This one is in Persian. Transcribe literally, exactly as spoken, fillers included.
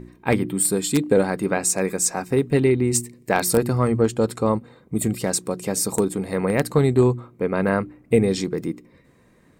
اگه دوست داشتید به راحتی و از طریق صفحه پلیلیست در سایت هامیباش دات کام میتونید که از پادکست خودتون حمایت کنید و به منم انرژی بدید.